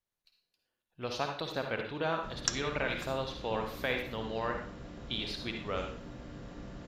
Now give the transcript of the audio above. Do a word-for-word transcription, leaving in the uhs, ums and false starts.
Los actos de apertura estuvieron realizados por Faith No More y Skid Row.